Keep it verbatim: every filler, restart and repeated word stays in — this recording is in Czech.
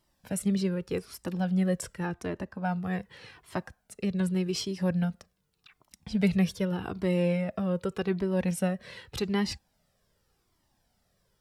ve svém životě zůstat hlavně lidská. To je taková moje fakt jedna z nejvyšších hodnot. Že bych nechtěla, aby to tady bylo ryze přednáška